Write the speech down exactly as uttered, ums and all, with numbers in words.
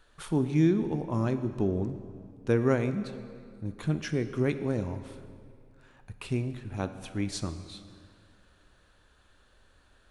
Before you or I were born, there reigned, in a country a great way off, a king who had three sons.